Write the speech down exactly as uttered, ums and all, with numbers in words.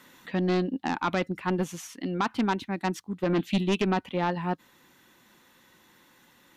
können, äh, arbeiten kann. Das ist in Mathe manchmal ganz gut, wenn man viel Legematerial hat.